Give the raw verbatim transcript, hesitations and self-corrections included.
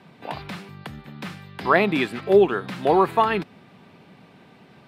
Brandy is an older, more refined